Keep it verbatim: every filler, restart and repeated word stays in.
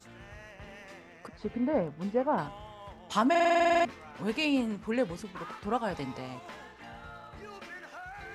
그치. 근데 문제가 밤에 외계인 본래 모습으로 돌아가야 된대.